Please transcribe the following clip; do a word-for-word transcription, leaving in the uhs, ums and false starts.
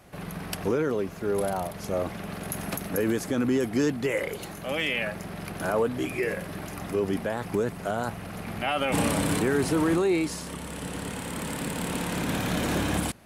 literally threw out. So maybe it's going to be a good day. Oh yeah. That would be good. We'll be back with uh, another one. Here's the release.